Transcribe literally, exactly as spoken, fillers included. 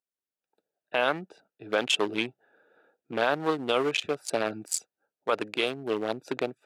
And, eventually, man will nourish your sands, where the game will once again